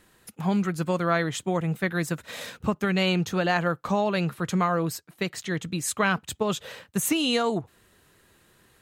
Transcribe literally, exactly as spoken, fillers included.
Hundreds of other Irish sporting figures have put their name to a letter calling for tomorrow's fixture to be scrapped. But the C E O